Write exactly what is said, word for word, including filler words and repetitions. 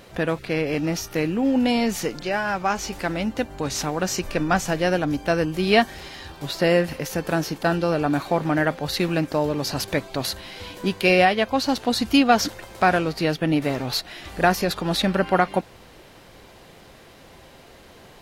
Espero que en este lunes, ya básicamente, pues ahora sí que más allá de la mitad del día, usted esté transitando de la mejor manera posible en todos los aspectos y que haya cosas positivas para los días venideros. Gracias como siempre por acompañarnos.